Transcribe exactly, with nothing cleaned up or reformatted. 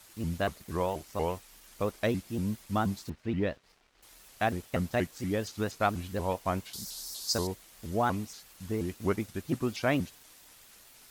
in that role for about eighteen months to three years. And it can take three years to establish the whole function. So once the, the people change,